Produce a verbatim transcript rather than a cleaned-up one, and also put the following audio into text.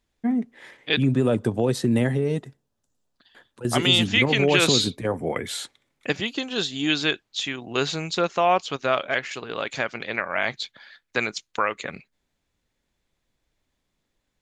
Right. It, You can be like the voice in their head, but is I it, is mean, it if you your can voice or is just it their voice? if you can just use it to listen to thoughts without actually like having to interact, then it's broken.